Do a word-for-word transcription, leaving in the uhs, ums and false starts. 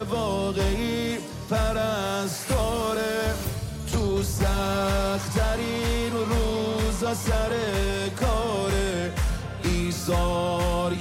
واقعی پرستاره تو سخت‌ترین روزا سر کاره ایثار